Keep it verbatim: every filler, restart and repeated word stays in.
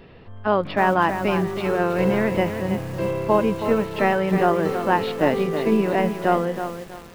Ultralight beams duo in iridescence, forty-two Australian dollars slash thirty-two U S dollars.